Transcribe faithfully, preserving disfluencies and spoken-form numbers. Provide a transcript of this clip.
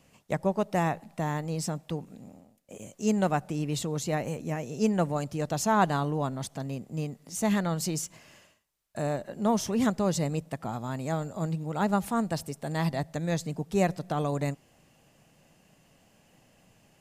Ja koko tämä, tämä niin sanottu innovatiivisuus ja, ja innovointi, jota saadaan luonnosta, niin, niin sehän on siis ö, noussut ihan toiseen mittakaavaan. Ja on, on niin kuin aivan fantastista nähdä, että myös niin kuin kiertotalouden